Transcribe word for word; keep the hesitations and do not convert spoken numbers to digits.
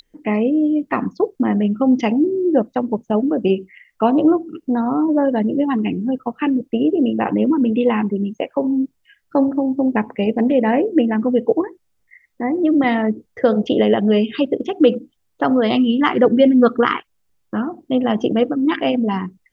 cái cảm xúc mà mình không tránh được trong cuộc sống, bởi vì có những lúc nó rơi vào những cái hoàn cảnh hơi khó khăn một tí thì mình bảo nếu mà mình đi làm thì mình sẽ không không không không gặp cái vấn đề đấy, mình làm công việc cũ ấy. Đấy, nhưng mà thường chị lại là người hay tự trách mình, xong rồi anh ấy lại động viên ngược lại. Đó nên là chị mới nhắc em là